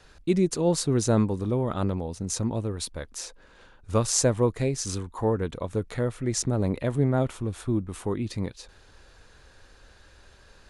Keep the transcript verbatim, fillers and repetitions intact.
Idiots also resemble the lower animals in some other respects. Thus, several cases are recorded of their carefully smelling every mouthful of food before eating it.